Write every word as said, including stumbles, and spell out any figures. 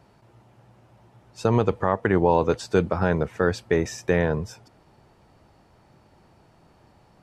Some of the property wall that stood behind the first base stands.